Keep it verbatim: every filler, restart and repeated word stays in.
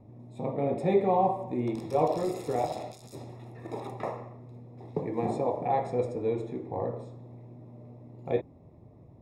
So I'm going to take off the Velcro strap, give myself access to those two parts. I